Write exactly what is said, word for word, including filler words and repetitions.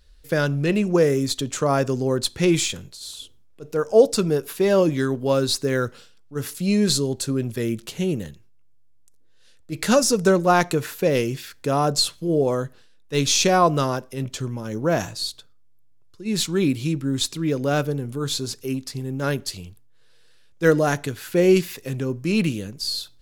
found many ways to try the Lord's patience, but their ultimate failure was their refusal to invade Canaan. Because of their lack of faith, God swore, "They shall not enter my rest." Please read Hebrews three eleven and verses eighteen and nineteen. Their lack of faith and obedience